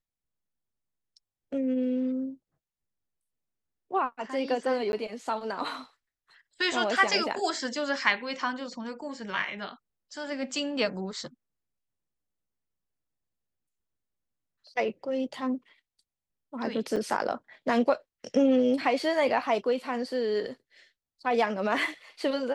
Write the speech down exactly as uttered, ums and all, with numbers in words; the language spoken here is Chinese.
嗯，哇，这个真的猜一猜。有点烧脑，所以让我说它这个想一想。故事就是海龟汤，就是从这个故事来的，这是一个经典故事。海龟汤，我还就对，自杀了，难怪。嗯，还是那个海龟汤是他养的吗？是不是